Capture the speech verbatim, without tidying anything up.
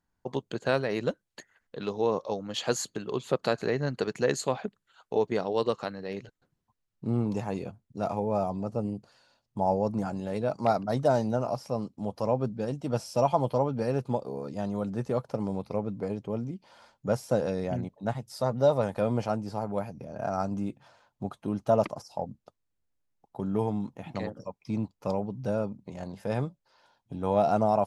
الترابط بتاع العيلة، اللي هو او مش حاسس بالألفة بتاعت العيلة، انت بتلاقي صاحب هو بيعوضك عن العيلة. امم دي حقيقة. لا هو عامة معوضني عن العيلة، مع بعيدا عن ان انا اصلا مترابط بعيلتي، بس الصراحة مترابط بعيلة م... يعني والدتي اكتر من مترابط بعيلة والدي. بس آه، يعني مم. من ناحية الصاحب ده، فانا كمان مش عندي صاحب واحد، يعني انا عندي ممكن تقول ثلاث اصحاب، كلهم احنا جامد. مترابطين الترابط ده، يعني فاهم؟ اللي هو انا اعرف